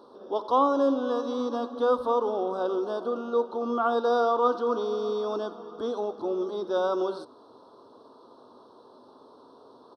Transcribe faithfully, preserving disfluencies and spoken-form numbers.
وقال الذين كفروا هل ندلكم على رجل ينبئكم إذا مزق